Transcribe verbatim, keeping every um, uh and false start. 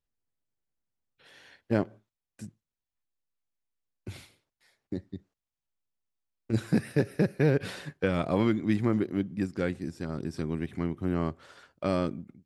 Ja. Ja, aber ich meine, jetzt gleich ist ja, ist ja gut. Ich meine, wir können ja äh,